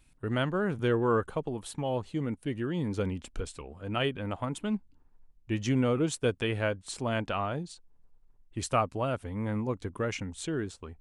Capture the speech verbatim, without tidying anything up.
Remember, there were a couple of small human figurines on each pistol, a knight and a huntsman? Did you notice that they had slant eyes?" He stopped laughing and looked at Gresham seriously.